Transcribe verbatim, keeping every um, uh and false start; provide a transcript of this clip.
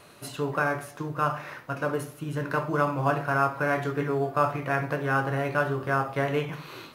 show का x to का मतलब इस सीज़न का पूरा माहौल ख़राब करा है, जो कि लोगों को काफ़ी टाइम तक याद रहेगा, जो कि आप कह लें